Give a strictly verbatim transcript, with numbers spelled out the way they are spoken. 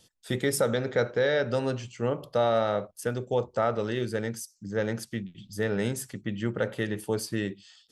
Fiquei sabendo que até Donald Trump está sendo cotado ali, o Zelensky, Zelensky, Zelensky pediu para que ele fosse